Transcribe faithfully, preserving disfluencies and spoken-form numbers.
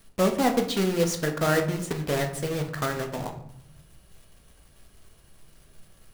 Both have a genius for gardens and dancing and carnival.